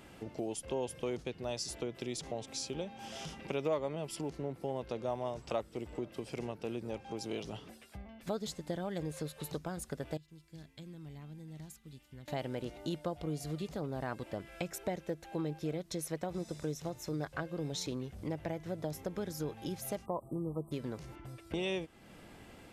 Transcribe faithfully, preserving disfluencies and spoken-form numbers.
около сто, сто и петнайсет, сто и трийсет конски сили. Предлагаме абсолютно пълната гама трактори, които фирмата Лиднер произвежда. Водещата роля на селскостопанската техника е намаляване на разходите на фермери и по-производителна работа. Експертът коментира, че световното производство на агромашини напредва доста бързо и все по-иновативно.